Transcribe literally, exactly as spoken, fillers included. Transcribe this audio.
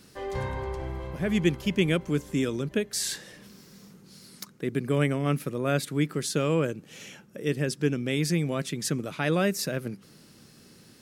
Have you been keeping up with the Olympics? They've been going on for the last week or so, and it has been amazing watching some of the highlights. I haven't